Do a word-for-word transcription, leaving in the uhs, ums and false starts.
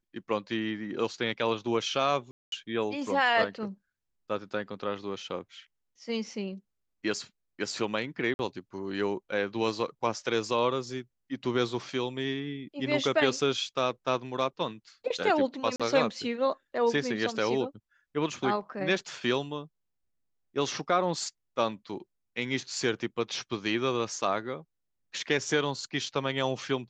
e pronto, e, e eles têm aquelas duas chaves e ele pronto, está, a, Exato. está a tentar encontrar as duas chaves. Sim, sim. E esse, esse filme é incrível, tipo, eu, é duas, quase três horas e, e tu vês o filme e, e, e nunca bem. pensas que está, está a demorar tanto. Este é, é o tipo, último Missão Impossível? É o sim, sim, este é o último. Eu vou-te explicar. Ah, okay. Neste filme, eles focaram-se tanto em isto ser tipo a despedida da saga, que esqueceram-se que isto também é um filme